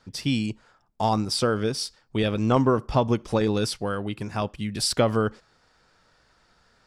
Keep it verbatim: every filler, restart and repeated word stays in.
T on the service. We have a number of public playlists where we can help you discover